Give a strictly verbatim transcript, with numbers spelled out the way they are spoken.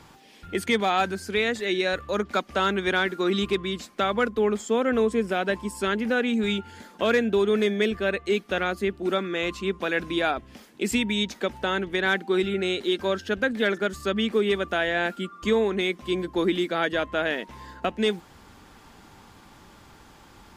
इसके बाद श्रेयस अय्यर और कप्तान विराट कोहली के बीच ताबड़तोड़ सौ रनों से ज्यादा की साझेदारी हुई और इन दोनों ने मिलकर एक तरह से पूरा मैच ही पलट दिया। इसी बीच कप्तान विराट कोहली ने एक और शतक जड़कर सभी को ये बताया कि क्यों उन्हें किंग कोहली कहा जाता है। अपने